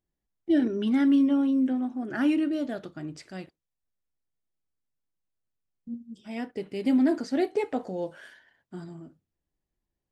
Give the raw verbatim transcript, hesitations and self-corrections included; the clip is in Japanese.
うん、南のインドの方のアーユルベーダーとかに近い、うん、流行ってて、でもなんかそれってやっぱこう、あの、